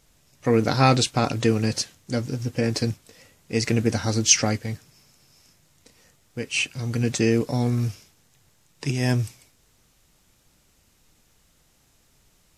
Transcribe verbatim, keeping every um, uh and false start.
Probably the hardest part of doing it, of, of the painting, is going to be the hazard striping, which I'm going to do on the um,